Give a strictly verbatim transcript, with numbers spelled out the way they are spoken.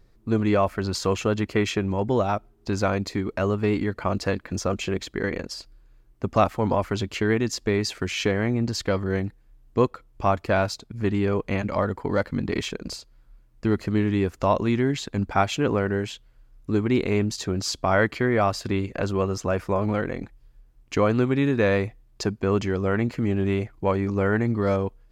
Lumity offers a social education mobile app designed to elevate your content consumption experience. The platform offers a curated space for sharing and discovering book, podcast, video, and article recommendations. Through a community of thought leaders and passionate learners, Lumity aims to inspire curiosity as well as lifelong learning. Join Lumity today to build your learning community while you learn and grow